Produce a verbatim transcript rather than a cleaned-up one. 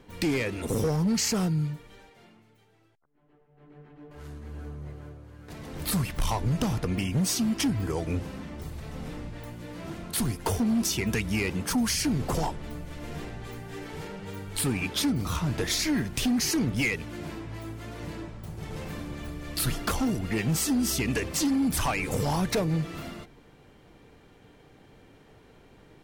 点黄山，最庞大的明星阵容，最空前的演出盛况，最震撼的视听盛宴，最扣人心弦的精彩华章。